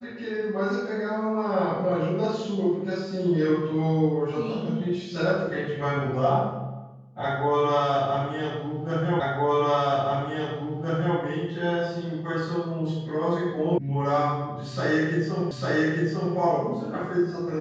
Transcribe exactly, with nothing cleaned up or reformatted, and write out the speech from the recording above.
querendo mais é pegar uma, uma ajuda sua, porque assim, eu tô, já tá Sim. praticamente certo que a gente vai mudar. Agora, a minha dúvida, real- agora, a minha dúvida realmente é assim, quais são os prós e contras de morar, de sair aqui de São, de sair aqui de São Paulo. Como você já fez essa